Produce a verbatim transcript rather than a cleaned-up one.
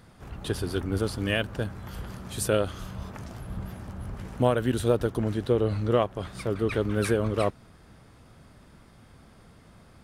Ce să zic, Dumnezeu să ne ierte și să moară virusul odată cu Mântuitorul în groapă, să-L ducă Dumnezeu în groapă.